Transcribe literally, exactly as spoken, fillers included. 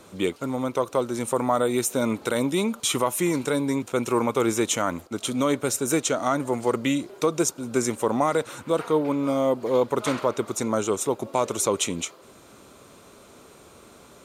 subiect. În momentul actual, dezinformarea este în trending și va fi în trending pentru următorii zece ani. Deci noi peste zece ani vom vorbi tot despre dezinformare, doar că un uh, procent poate puțin mai jos, locul patru sau cinci.